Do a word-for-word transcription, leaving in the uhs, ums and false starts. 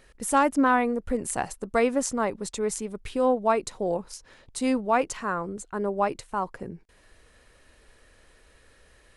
Besides marrying the princess, the bravest knight was to receive a pure white horse, two white hounds, and a white falcon.